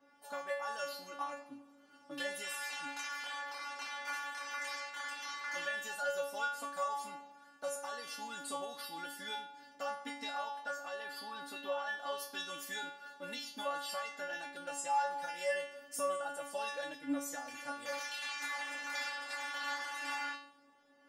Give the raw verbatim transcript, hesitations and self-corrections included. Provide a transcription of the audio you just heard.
Bei aller Schularten. Und wenn Sie jetzt, und wenn Sie jetzt als Erfolg verkaufen, dass alle Schulen zur Hochschule führen, dann bitte auch, dass alle Schulen zur dualen Ausbildung führen und nicht nur als Scheitern einer gymnasialen Karriere, sondern als Erfolg einer gymnasialen Karriere.